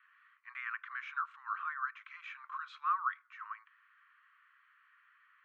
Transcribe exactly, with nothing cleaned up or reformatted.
Indiana Commissioner for Higher Education Chris Lowry joined